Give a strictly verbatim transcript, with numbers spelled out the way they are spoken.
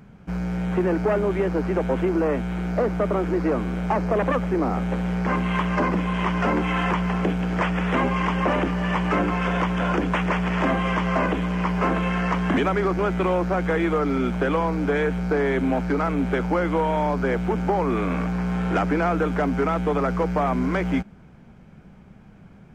sin el cual no hubiese sido posible esta transmisión. Hasta la próxima. Bien, amigos nuestros, ha caído el telón de este emocionante juego de fútbol, la final del campeonato de la Copa México.